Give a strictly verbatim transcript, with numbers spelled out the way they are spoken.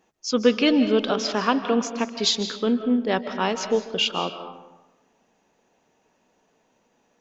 Zu Beginn wird aus verhandlungstaktischen Gründen der Preis hochgeschraubt.